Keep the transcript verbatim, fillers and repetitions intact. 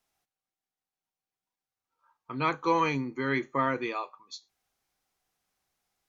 I'm not going very far, The Alchemist.